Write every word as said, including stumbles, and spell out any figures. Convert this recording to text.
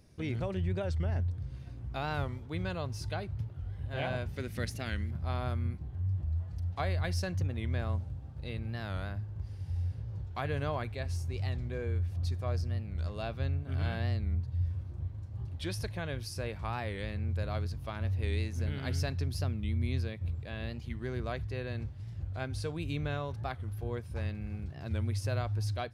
Wait, how did you guys met? Um, we met on Skype uh, yeah. for the first time. Um, I, I sent him an email in, uh, I don't know, I guess the end of two thousand eleven, mm-hmm. and just to kind of say hi and that I was a fan of his, and mm-hmm. I sent him some new music and he really liked it, and um, so we emailed back and forth, and, and then we set up a Skype